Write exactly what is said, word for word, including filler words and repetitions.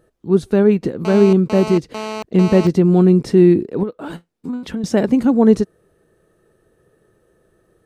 was very, very embedded, embedded in wanting to. What am I trying to say? I think I wanted to